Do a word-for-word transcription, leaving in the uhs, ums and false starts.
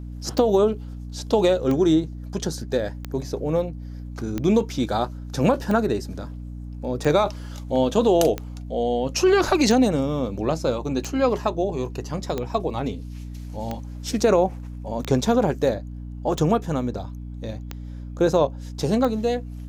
스톡을 스톡에 얼굴이 붙였을 때 여기서 오는 그 눈높이가 정말 편하게 되어 있습니다. 어, 제가 어, 저도 어, 출력하기 전에는 몰랐어요. 근데 출력을 하고 이렇게 장착을 하고 나니 어, 실제로 어, 견착을 할 때 어, 정말 편합니다. 예. 그래서 제 생각인데